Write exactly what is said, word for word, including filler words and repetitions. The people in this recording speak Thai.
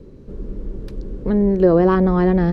มันเหลือเวลาน้อยแล้วนะ